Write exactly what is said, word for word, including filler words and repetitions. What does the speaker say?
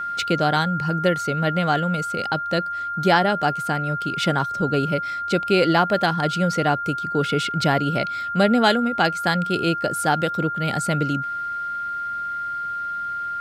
के दौरान भगदड़ से मरने वालों में से अब तक ग्यारह पाकिस्तानियों की शनाख्त हो गई है, जबकि लापता हाजियों से राब्ते की कोशिश जारी है। मरने वालों में पाकिस्तान के एक साबिक रुकने असेंबली